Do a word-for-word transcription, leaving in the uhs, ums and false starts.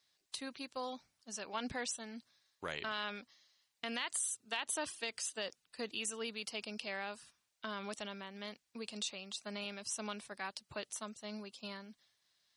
two people? Is it one person? Right. Um, and that's that's a fix that could easily be taken care of um, with an amendment. We can change the name. If someone forgot to put something, we can.